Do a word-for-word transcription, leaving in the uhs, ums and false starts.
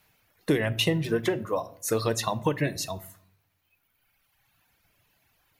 对人偏执的症状则和强迫症相符。